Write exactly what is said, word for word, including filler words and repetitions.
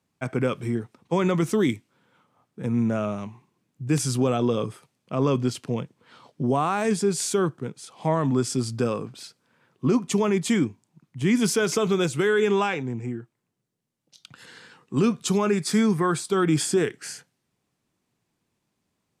wrap it up here. Point number three, and uh, this is what I love. I love this point. Wise as serpents, harmless as doves. Luke twenty-two. Jesus says something that's very enlightening here. Luke twenty-two, verse thirty-six.